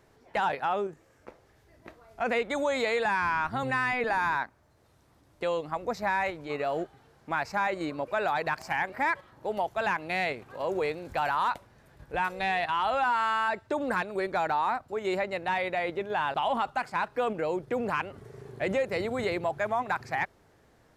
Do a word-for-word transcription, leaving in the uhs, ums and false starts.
Trời ơi. Nói thiệt với quý vị là hôm nay là Trường không có sai vì rượu, mà sai vì một cái loại đặc sản khác của một cái làng nghề ở huyện Cờ Đỏ. Làng nghề ở uh, Trung Thạnh, huyện Cờ Đỏ. Quý vị hãy nhìn đây, đây chính là tổ hợp tác xã cơm rượu Trung Thạnh, để giới thiệu với quý vị một cái món đặc sản.